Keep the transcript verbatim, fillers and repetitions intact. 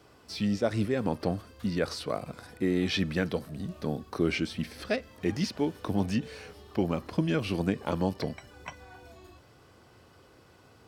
Je suis arrivé à Menton hier soir et j'ai bien dormi, donc je suis frais et dispo, comme on dit, pour ma première journée à Menton.